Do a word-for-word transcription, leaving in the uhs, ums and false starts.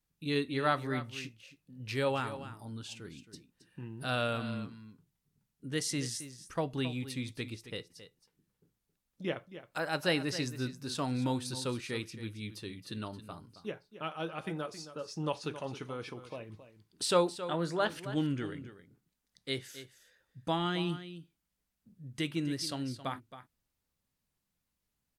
your your, your average, average Joanne, Joanne on the street. On the street. Mm. Um, um, this is this is probably, probably U two's biggest, biggest hit. hit. Yeah, yeah. I'd say I'd this say is this the, is the, the song, song most associated with U two to non-fans. Yeah, yeah. I, I think that's that's not a controversial claim. So, so I was left, left wondering, wondering if, if by digging, digging this song, this song back, back